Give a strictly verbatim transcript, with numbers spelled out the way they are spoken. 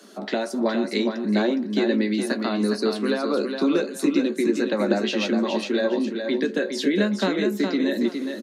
class one eight nine කියන මේ visa කාණ්ඩ ඔස්ට්‍රේලියාව තුල සිටින පිරිසට වඩා විශේෂයෙන්ම ඔස්ට්‍රේලියාවෙන් පිටත ශ්‍රී ලංකාවේ සිටින